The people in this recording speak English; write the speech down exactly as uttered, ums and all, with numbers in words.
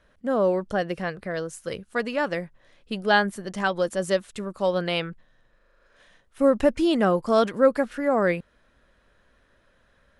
"No," replied the Count carelessly. "For the other." He glanced at the tablets as if to recall the name. "For Peppino, called Roccapriori."